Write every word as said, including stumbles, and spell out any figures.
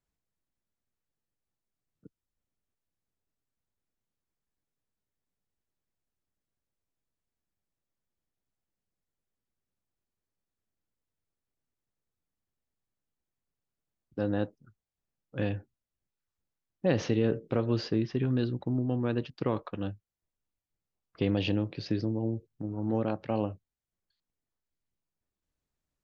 Da net. É. É, seria, para vocês seria o mesmo como uma moeda de troca, né? Porque imaginam que vocês não vão, não vão morar pra lá.